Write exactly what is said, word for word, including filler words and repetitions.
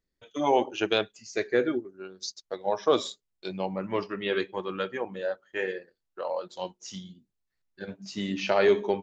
D'accord, j'avais un petit sac à dos, je- c'était pas grand-chose. Euh, Normalement, je le mets avec moi dans l'avion, mais après, genre, ils ont un petit, un petit chariot comme